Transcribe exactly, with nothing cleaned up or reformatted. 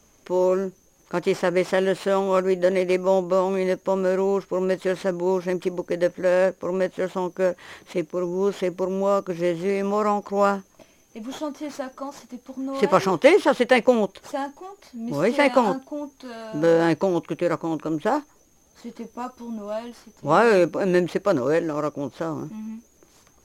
Paul, quand il savait sa leçon, on lui donnait des bonbons, une pomme rouge pour mettre sur sa bouche, un petit bouquet de fleurs pour mettre sur son cœur. C'est pour vous, c'est pour moi que Jésus est mort en croix. Et vous chantiez ça quand? C'était pour Noël? C'est pas chanter, ça, c'est un conte. C'est un conte? Mais oui, c'est un conte. Un conte, euh... ben, un conte que tu racontes comme ça. C'était pas pour Noël? Ouais, même c'est pas Noël, on raconte ça. Hein. Mm-hmm.